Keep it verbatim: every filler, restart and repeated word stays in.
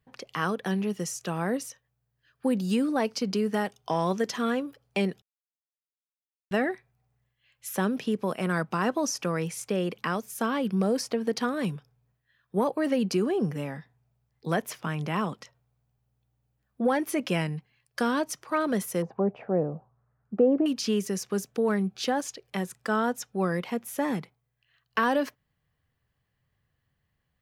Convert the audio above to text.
Out under the stars? Would you like to do that all the time and other? Some people in our Bible story stayed outside most of the time. What were they doing there? Let's find out. Once again, God's promises were true. Baby Jesus was born just as God's word had said. Out of